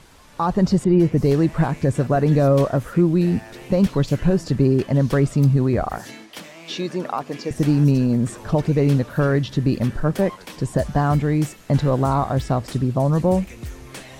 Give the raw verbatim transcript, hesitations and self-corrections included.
Authenticity is the daily practice of letting go of who we think we're supposed to be and embracing who we are. Choosing authenticity means cultivating the courage to be imperfect, to set boundaries, and to allow ourselves to be vulnerable.